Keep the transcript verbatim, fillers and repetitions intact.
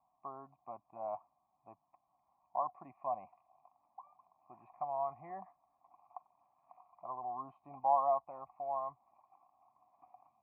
birds, but uh, they are pretty funny. So just come on here. Got a little roosting bar out there for them.